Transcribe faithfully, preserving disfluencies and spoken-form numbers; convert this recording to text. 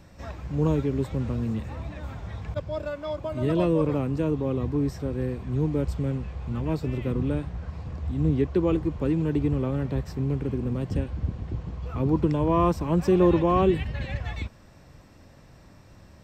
மூணாவது wicket lose பண்ணிட்டாங்க இங்கே. ஏழாவது ஓவரோட அஞ்சாவது பால் அபு வீசுறாரு. நியூ பேட்ஸ்மேன் நவாஸ் வந்திருக்காரு உள்ள. இன்னும் எட்டு பாலுக்கு பதிமூணு அடிக்கணும் லெவன் அட்டாக்ஸ் வின் பண்ணுறதுக்கு இந்த மேட்சை. அபு டு நவாஸ், ஆன் சைடில் ஒரு பால்.